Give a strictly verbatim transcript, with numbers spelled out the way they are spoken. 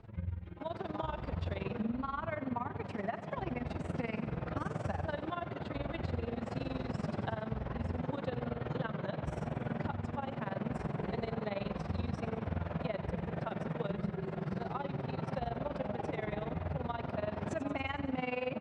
Modern marquetry. Modern marquetry. That's really an interesting concept. So marquetry originally was used um, using wooden laminates, cut by hand and inlaid using yeah different types of wood. But I've used a modern material for like a it's a man-made